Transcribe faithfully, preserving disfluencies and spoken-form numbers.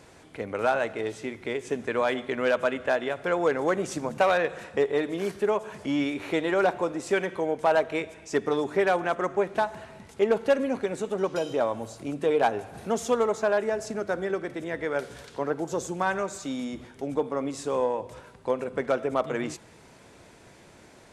que en verdad hay que decir que se enteró ahí que no era paritaria, pero bueno, buenísimo, estaba el, el ministro y generó las condiciones como para que se produjera una propuesta en los términos que nosotros lo planteábamos, integral, no solo lo salarial, sino también lo que tenía que ver con recursos humanos y un compromiso con respecto al tema previsto.